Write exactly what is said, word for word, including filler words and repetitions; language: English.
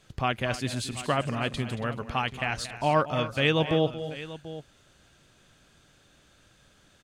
podcast is to subscribe on iTunes and wherever podcasts are available.